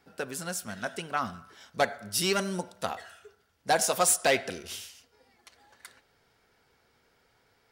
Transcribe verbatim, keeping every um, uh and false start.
The businessman, nothing wrong. But Jivan Mukta, that's the first title.